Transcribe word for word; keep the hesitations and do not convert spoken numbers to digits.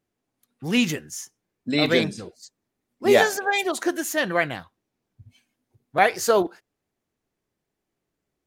legions, legions. of angels. Legions yeah. of angels could descend right now. Right? So